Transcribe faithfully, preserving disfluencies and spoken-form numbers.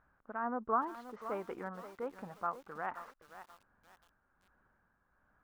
but I'm obliged to say that you're mistaken about the rest.